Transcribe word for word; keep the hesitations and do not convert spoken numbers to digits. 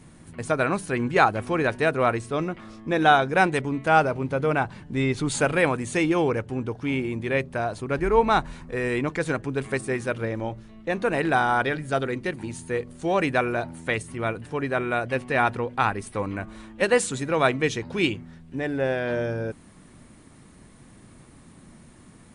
è stata la nostra inviata fuori dal Teatro Ariston nella grande puntata, puntatona di, su Sanremo di sei ore appunto qui in diretta su Radio Roma eh, in occasione appunto del Festival di Sanremo, e Antonella ha realizzato le interviste fuori dal festival, fuori dal, del Teatro Ariston, e adesso si trova invece qui nel